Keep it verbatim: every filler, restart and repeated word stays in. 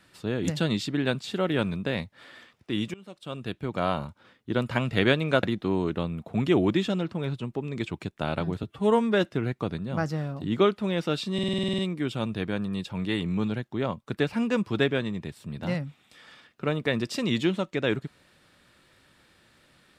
네. 이천이십일 년 칠월이었는데 그때 이준석 전 대표가 이런 당 대변인과도 이런 공개 오디션을 통해서 좀 뽑는 게 좋겠다라고 해서 토론 배틀을 했거든요. 맞아요. 이걸 통해서 신인규 전 대변인이 정계에 입문을 했고요. 그때 상근 부대변인이 됐습니다. 네. 그러니까 이제 친 이준석계다 이렇게